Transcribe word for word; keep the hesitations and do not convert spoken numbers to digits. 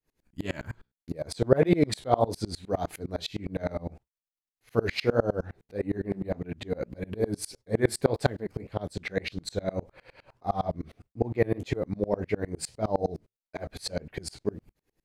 Yeah. Yeah, so readying spells is rough unless you know for sure that you're going to be able to do it, but it is it is still technically concentration, so um, we'll get into it more during the spell episode because we're